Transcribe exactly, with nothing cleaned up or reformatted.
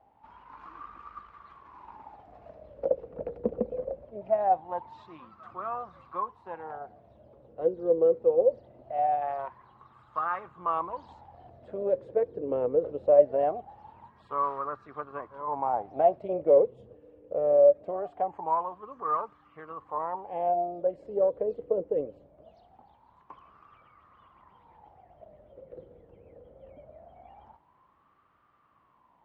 We have, let's see, twelve goats that are under a month old, uh, five mamas, two expectant mamas besides them. So let's see, what is that? Oh my, nineteen goats. Uh, tourists come from all over the world here to the farm, and they see all kinds of fun things.